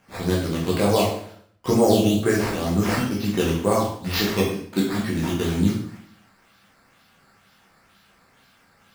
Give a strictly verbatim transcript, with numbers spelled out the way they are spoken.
problème que l'on peut avoir. Comment regrouper sur un aussi petit territoire, dix-sept fois plus petit que les États-Unis,